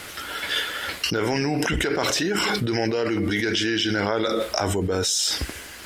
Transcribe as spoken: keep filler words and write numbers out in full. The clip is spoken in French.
N'avons-nous plus qu'à partir ? demanda le brigadier général à voix basse.